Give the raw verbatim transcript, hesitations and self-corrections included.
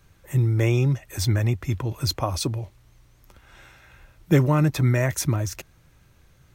and maim as many people as possible. They wanted to maximize